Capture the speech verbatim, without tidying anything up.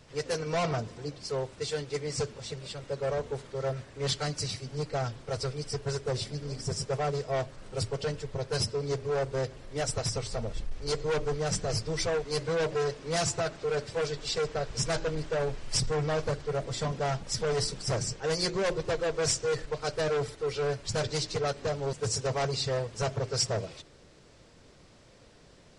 Nie ten moment w lipcu tysiąc dziewięćset osiemdziesiątego roku, w którym mieszkańcy Świdnika, pracownicy P Z L Świdnik zdecydowali o rozpoczęciu protestu, nie byłoby miasta z tożsamością, nie byłoby miasta z duszą, nie byłoby miasta, które tworzy dzisiaj tak znakomitą wspólnotę, która osiąga swoje sukcesy. Ale nie byłoby tego bez tych bohaterów, którzy czterdzieści lat temu zdecydowali się zaprotestować.